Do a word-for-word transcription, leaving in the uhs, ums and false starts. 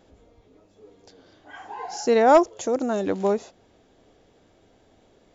сериал черная любовь